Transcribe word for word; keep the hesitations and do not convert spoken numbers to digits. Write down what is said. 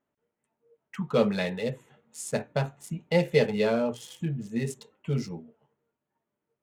Tout comme la nef, sa partie inférieure subsiste toujours.